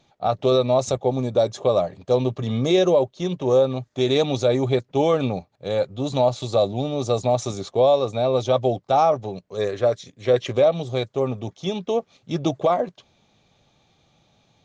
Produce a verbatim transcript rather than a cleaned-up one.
a toda a nossa comunidade escolar. Então, do primeiro ao quinto ano, teremos aí o retorno é, dos nossos alunos às nossas escolas, né? Elas já voltavam, é, já, já tivemos o retorno do quinto e do quarto,